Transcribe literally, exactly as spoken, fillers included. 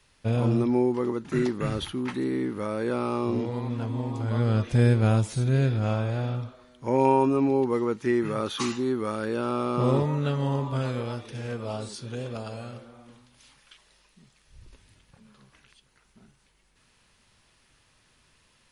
Om Namo Bhagavate Vasudevaya. Om Namo Bhagavate Vasudevaya. Om Namo Bhagavate Vasudevaya. Om Namo Bhagavate Vasudevaya.